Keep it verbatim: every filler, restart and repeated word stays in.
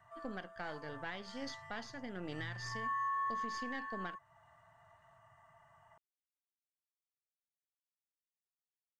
La comarcal del Bages passa a denominar-se Oficina Comarcal